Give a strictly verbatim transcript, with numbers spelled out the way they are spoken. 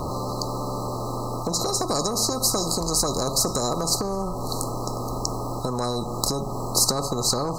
Don't you guys have other ships that you can just, like, exit the atmosphere and, like, get stuff yourself?